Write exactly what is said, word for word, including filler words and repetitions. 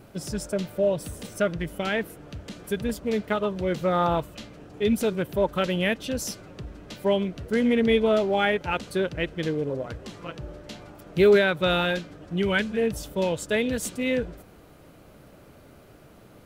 the System four seventy-five. It's a disc cutter with uh, insert with four cutting edges from three millimeter wide up to eight millimeter wide. Here we have uh, new outlets for stainless steel.